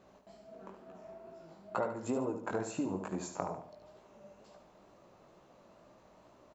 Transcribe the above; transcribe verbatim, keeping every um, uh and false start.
как делать красиво кристалл